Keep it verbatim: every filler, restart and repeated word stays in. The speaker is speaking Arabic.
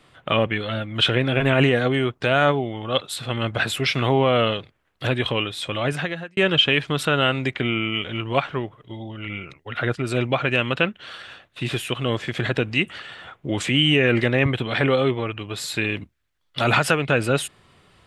اه بيبقى مشغلين اغاني عاليه قوي وبتاع ورقص، فما بحسوش ان هو هادي خالص. فلو عايز حاجه هاديه، انا شايف مثلا عندك ال- البحر وال- والحاجات اللي زي البحر دي عامه، في في السخنه وفي في الحتت دي، وفي الجناين بتبقى حلوه قوي برضو. بس على حسب انت عايزها